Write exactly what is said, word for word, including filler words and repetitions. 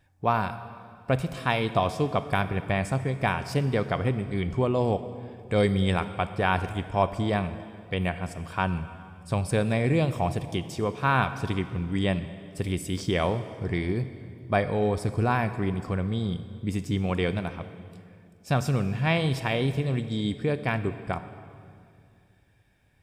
ว่าประเทศไทยต่อสู้กับการเปลี่ยนแปลงสภาพอากาศเช่นเดียวกับประเทศอื่นๆทั่วโลกโดยมีหลักปรัชญาเศรษฐกิจพอเพียงเป็นแนวทางสำคัญส่งเสริมในเรื่องของเศรษฐกิจชีวภาพเศรษฐกิจหมุนเวียนเศรษฐกิจสีเขียวหรือ Bio Circular Green Economy บี ซี จี Model นั่นแหละครับสนับสนุนให้ใช้เทคโนโลยีเพื่อการดูดกลับ